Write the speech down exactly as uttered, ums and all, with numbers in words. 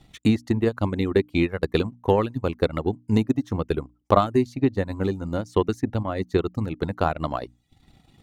East India കമ്പനിയുടെ കീഴടക്കലും കോളനിവൽക്കരണവും നികുതി ചുമത്തലും പ്രാദേശിക ജനങ്ങളിൽ നിന്ന് സ്വതസിദ്ധമായ ചെറുത്തുനിൽപ്പിന് കാരണമായി.